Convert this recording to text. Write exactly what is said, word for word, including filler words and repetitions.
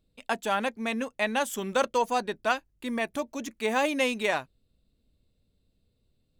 ਅਚਾਨਕ ਮੈਨੂੰ ਇੰਨਾ ਸੁੰਦਰ ਤੋਹਫ਼ਾ ਦਿੱਤਾ ਕਿ ਮੈਥੋਂ ਕੁੱਝ ਕਿਹਾ ਹੀ ਨਹੀਂ ਗਿਆ।